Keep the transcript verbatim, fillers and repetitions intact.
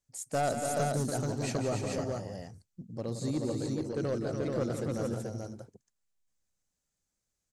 تستخدم القهوة بشوية شوية يعني برازيل ولا إنجلترا ولا أمريكا ولا فنلندا؟